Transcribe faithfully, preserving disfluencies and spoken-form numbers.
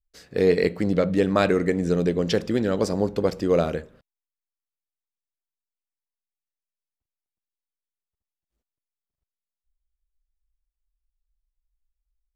e, e quindi va via il mare organizzano dei concerti, quindi è una cosa molto particolare.